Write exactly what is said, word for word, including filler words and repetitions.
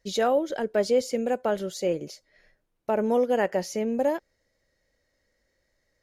Dijous el pagès sembra pels ocells; per molt gra que sembre...